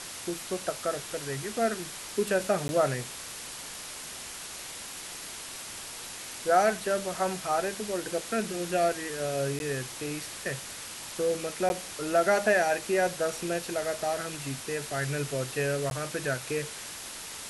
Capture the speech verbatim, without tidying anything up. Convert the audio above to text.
कुछ तो टक्कर अक्कर देगी, पर कुछ ऐसा हुआ नहीं यार। जब हम हारे थे वर्ल्ड कप में दो हजार ये तेईस में, तो मतलब लगा था यार कि यार दस मैच लगातार हम जीते, फाइनल पहुंचे, वहां पे जाके